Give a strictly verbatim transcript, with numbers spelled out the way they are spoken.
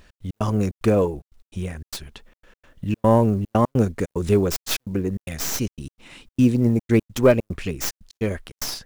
Long ago, he answered. Long, long ago there was trouble in their city, even in the great dwelling place of Cherkis.